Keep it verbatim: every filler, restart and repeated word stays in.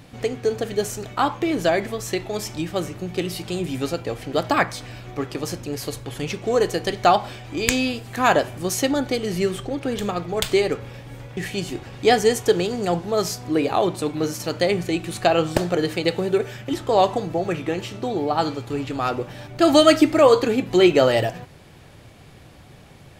tem tanta vida assim, apesar de você conseguir fazer com que eles fiquem vivos até o fim do ataque, porque você tem suas poções de cura, etc e tal. E cara, você manter eles vivos com o Torre de Mago Morteiro difícil. E às vezes também em algumas layouts, algumas estratégias aí que os caras usam para defender corredor, eles colocam bomba gigante do lado da Torre de Mago. Então vamos aqui para outro replay, galera.